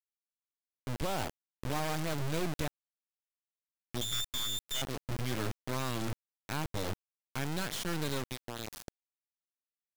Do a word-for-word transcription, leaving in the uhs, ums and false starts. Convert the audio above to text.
But while I have no doubt tablet computer from Apple, I'm not sure that it'll be